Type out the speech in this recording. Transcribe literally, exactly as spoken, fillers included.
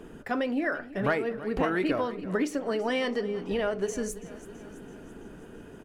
coming here. I mean, right. we've, we've had Rico. people recently land, and, you know, this is